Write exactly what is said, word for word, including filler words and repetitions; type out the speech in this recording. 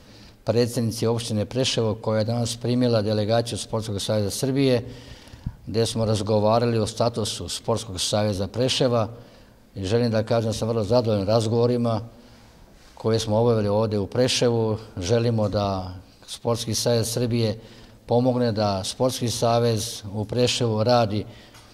predsjednici opštine Preševo, koja je danas primila delegaciju Sportskog saveza Srbije, gdje smo razgovarali o statusu Sportskog saveza Preševa i želim da kažem da sam vrlo zadovoljan razgovorima koje smo obavili ovdje u Preševu. Želimo da Sportski savez Srbije pomogne da Sportski savez u Preševu radi